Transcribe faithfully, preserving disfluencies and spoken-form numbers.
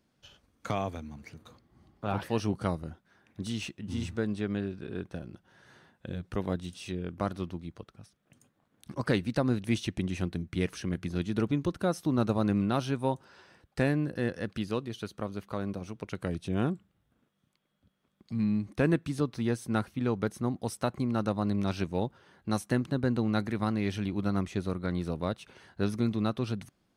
Kawę mam tylko. Ach. Otworzył kawę. Dziś, dziś hmm. będziemy ten prowadzić bardzo długi podcast. Okej, okay, witamy w dwieście pięćdziesiątym pierwszym epizodzie Drop-in Podcastu nadawanym na żywo. Ten epizod, jeszcze sprawdzę w kalendarzu, poczekajcie. Ten epizod jest na chwilę obecną ostatnim nadawanym na żywo. Następne będą nagrywane, jeżeli uda nam się zorganizować. Ze względu na to, że